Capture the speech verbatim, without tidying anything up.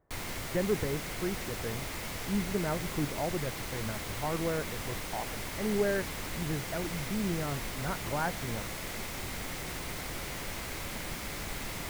Denver-based, free shipping, easy to mount, includes all the necessary mounting hardware. It looks awesome anywhere. Uses L E D neon, not glass neon.